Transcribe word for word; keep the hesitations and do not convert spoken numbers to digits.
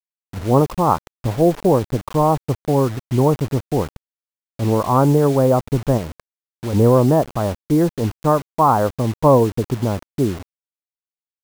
At one o'clock, the whole force had crossed the ford north of the fort, and were on their way up the bank, when they were met by a fierce and sharp fire from foes they could not see.